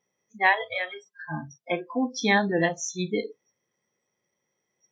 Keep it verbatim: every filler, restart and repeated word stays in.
La pH finale est restreinte, elle contient de l'acide